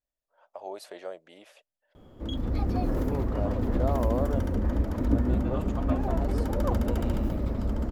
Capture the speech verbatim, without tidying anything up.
Arroz, feijão e bife. Pô, cara, que da hora. Amigo, eu vou te contar uma informação.